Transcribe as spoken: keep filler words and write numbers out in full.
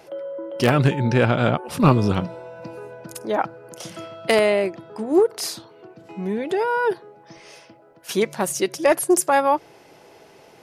gerne in der Aufnahme sein. Ja, äh, gut, müde, viel passiert die letzten zwei Wochen.